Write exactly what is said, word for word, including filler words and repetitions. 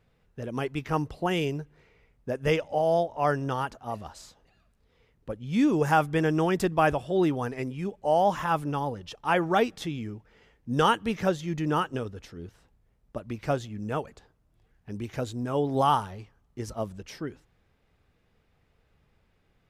that it might become plain that they all are not of us. But you have been anointed by the Holy One, and you all have knowledge. I write to you not because you do not know the truth, but because you know it, and because no lie is of the truth.